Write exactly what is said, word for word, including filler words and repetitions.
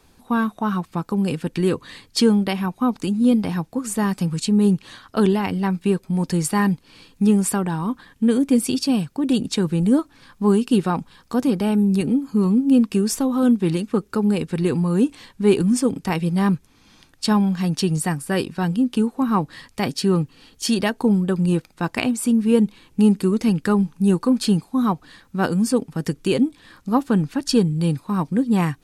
khoa Khoa học và Công nghệ vật liệu, trường Đại học Khoa học Tự nhiên Đại học Quốc gia Thành phố Hồ Chí Minh, ở lại làm việc một thời gian. Nhưng sau đó, nữ tiến sĩ trẻ quyết định trở về nước với kỳ vọng có thể đem những hướng nghiên cứu sâu hơn về lĩnh vực công nghệ vật liệu mới về ứng dụng tại Việt Nam. Trong hành trình giảng dạy và nghiên cứu khoa học tại trường, chị đã cùng đồng nghiệp và các em sinh viên nghiên cứu thành công nhiều công trình khoa học và ứng dụng vào thực tiễn, góp phần phát triển nền khoa học nước nhà.